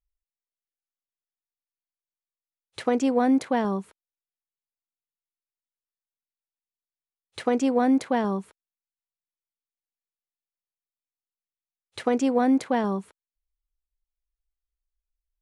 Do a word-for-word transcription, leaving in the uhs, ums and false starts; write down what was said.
twenty-one twelve, twenty-one twelve, twenty-one twelve,